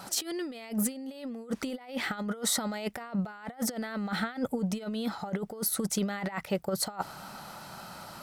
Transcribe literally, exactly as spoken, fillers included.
Fortune म्यागजिनले मूर्तिलाई हाम्रो समयका बाह्र जना महान उद्यमीहरूको सूचीमा राखेको छ।